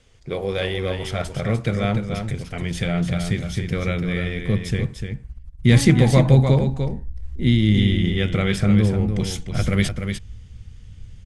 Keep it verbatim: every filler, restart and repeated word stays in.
Luego de ahí vamos hasta Rotterdam, pues que también serán casi siete horas de coche. Y así poco a poco, y atravesando, pues, pues atravesando.